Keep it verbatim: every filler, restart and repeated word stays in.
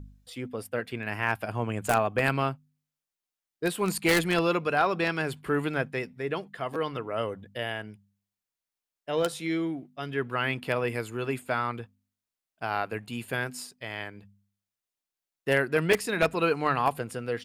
S U plus thirteen and a half at home against Alabama. This one scares me a little, but Alabama has proven that they, they don't cover on the road. And L S U under Brian Kelly has really found uh, their defense, and they're they're mixing it up a little bit more on offense, and they're